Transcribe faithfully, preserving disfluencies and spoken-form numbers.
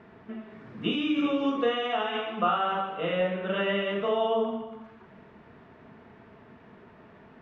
Dirute hainbat enredo